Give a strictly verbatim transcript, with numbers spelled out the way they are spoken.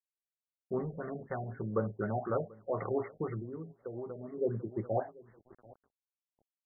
Únicament seran subvencionables els ruscos vius degudament identificats.